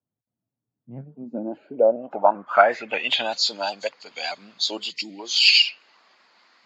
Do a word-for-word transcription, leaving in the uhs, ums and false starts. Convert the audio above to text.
Mehrere seiner Schüler gewannen Preise bei internationalen Wettbewerben, so die Duos Sch.